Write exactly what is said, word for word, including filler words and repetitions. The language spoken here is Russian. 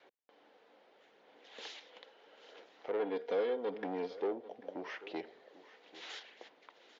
Пролетая над гнездом кукушки.